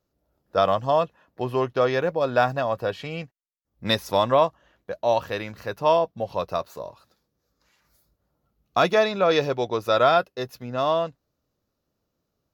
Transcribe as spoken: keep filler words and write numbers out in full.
در آن حال بزرگ دایره با لحن آتشین نسوان را به آخرین خطاب مخاطب ساخت. اگر این لایحه بگذرد اطمینان